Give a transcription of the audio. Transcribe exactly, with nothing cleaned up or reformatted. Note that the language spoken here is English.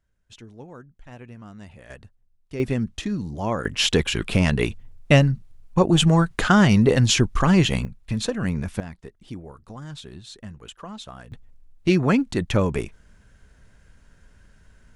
Mister Lord patted him on the head, gave him two large sticks of candy, and what was more kind and surprising, considering the fact that he wore glasses and was cross-eyed, he winked at Toby.